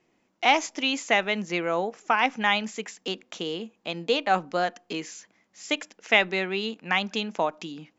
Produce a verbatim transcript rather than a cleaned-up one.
S three seven zero five nine six eight K and date of birth is sixth February nineteen forty